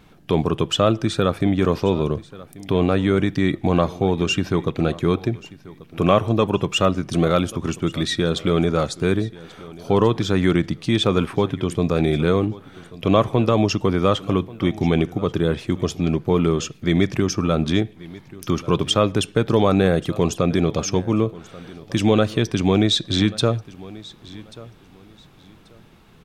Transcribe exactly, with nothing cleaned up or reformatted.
τον πρωτοψάλτη Σεραφείμ Γεροθόδωρο, τον Άγιο Ρίτη Μοναχό Δοσίθεο Κατουνακιώτη, τον Άρχοντα Πρωτοψάλτη της Μεγάλης του Χριστού Εκκλησίας Λεωνίδα Αστέρη, χορό της Αγιορητικής Αδελφότητος των Δανιηλαίων, τον Άρχοντα Μουσικοδιδάσκαλο του Οικουμενικού Πατριαρχείου Κωνσταντινουπόλεως Δημήτριο Σουρλαντζή, τους πρωτοψάλτες Πέτρο Μανέα και Κωνσταντίνο Τασόπουλο, τις μοναχές της Μονής Ζήτσα,